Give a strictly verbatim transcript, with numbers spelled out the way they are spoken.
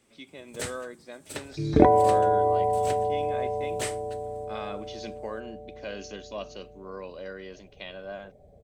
You can. There are exemptions for like hunting, I think, uh, which is important because there's lots of rural areas in Canada